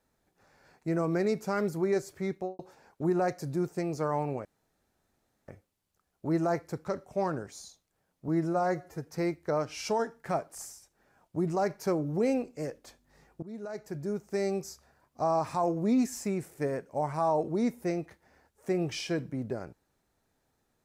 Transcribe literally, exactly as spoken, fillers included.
You know, many times we as people, we like to do things our own way. We like to cut corners. We like to take uh, shortcuts. We'd like to wing it. We like to do things uh, how we see fit or how we think things should be done.